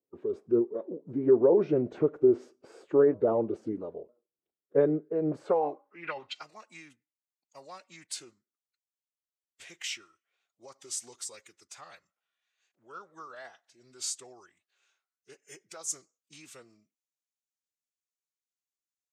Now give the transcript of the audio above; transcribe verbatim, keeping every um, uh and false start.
surface, the, the erosion took this straight down to sea level. And and so, you know, I want you, I want you to picture what this looks like at the time. Where we're at in this story, it, it doesn't even